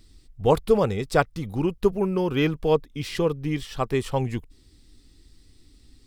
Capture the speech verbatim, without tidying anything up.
বর্তমানে চারটি গুরুত্বপূর্ণ রেলপথ ঈশ্বরদীর সাথে সংযুক্ত